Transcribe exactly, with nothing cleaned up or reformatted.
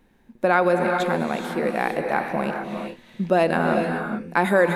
But I wasn't trying to like hear that at that point. But um, I heard